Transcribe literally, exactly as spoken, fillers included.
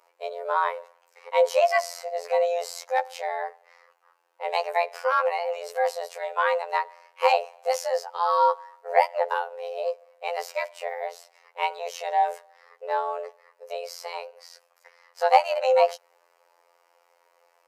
in your mind. And Jesus is going to use Scripture and make it very prominent in these verses to remind them that, hey, this is all written about me in the Scriptures, and you should have known these things. So they need to be make